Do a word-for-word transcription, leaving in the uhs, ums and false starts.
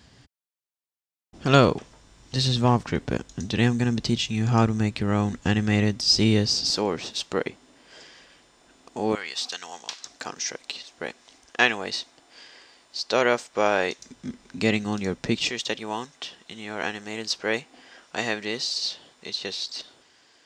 Hello, this is VovTripper, and today I'm going to be teaching you how to make your own animated C S source spray. Or just a normal Counter-Strike spray. Anyways, start off by getting all your pictures that you want in your animated spray. I have this, it's just